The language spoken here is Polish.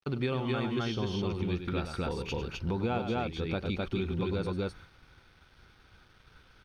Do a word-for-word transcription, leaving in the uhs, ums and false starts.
odbiorą najwyższą z możliwych klas społecznych. Bogaci to takich, których bogactwo